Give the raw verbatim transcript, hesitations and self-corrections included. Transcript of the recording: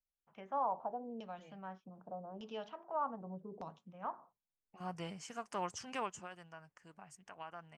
같아서 과장님이 네. 말씀하신 그런 아이디어 참고하면 너무 좋을 것 같은데요? 아, 네. 시각적으로 충격을 줘야 된다는 그 말씀이 딱 와닿네요.